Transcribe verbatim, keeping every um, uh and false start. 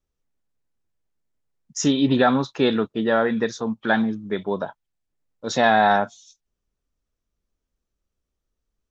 Sí, y digamos que lo que ella va a vender son planes de boda. O sea,